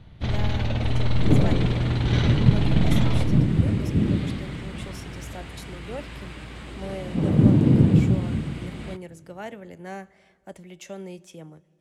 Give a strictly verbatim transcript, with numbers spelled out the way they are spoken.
Я хотела позвать многим послушателям выпуск, потому что он получился достаточно легким. Мы давно так хорошо и легко не разговаривали на отвлеченные темы.